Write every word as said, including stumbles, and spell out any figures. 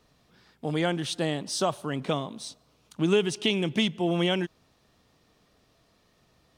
when we understand suffering comes. We live as kingdom people when we understand